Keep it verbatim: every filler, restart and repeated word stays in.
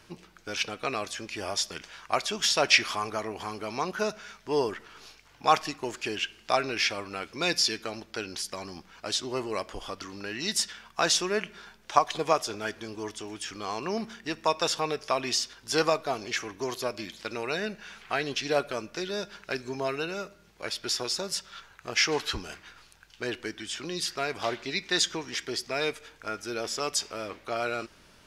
վերջնական արդյունքի հասնել։ Արդյոք սա չի խանգարող հանգամանքը, որ մարդիկ, ովքեր տարիներ շարունակ մեծ եկամուտներ են ստանում այս ուղևորափոխադրումներից, այսօր էլ թաքնված են այդ նույն գործողությունը անում եւ պատասխան է տալիս ձևական ինչ-որ գործադիր տնօրեն, այնինչ իրական տերը այդ գումարները, այսպես ասած, շորթում է մեր պետությունից, նաեւ հարկերի տեսքով, ինչպես նաեւ ձեր ասած կայարան